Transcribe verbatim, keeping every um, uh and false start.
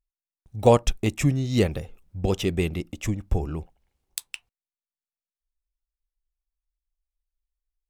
Got e chuny yiende, boche bende e chuny polo.